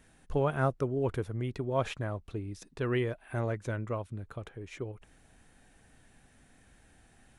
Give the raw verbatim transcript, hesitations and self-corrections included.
"Pour out the water for me to wash now, please." Darya Alexandrovna cut her short.